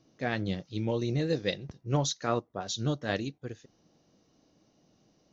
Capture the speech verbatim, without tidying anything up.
Canya i moliner de vent no els cal pas notari per fer.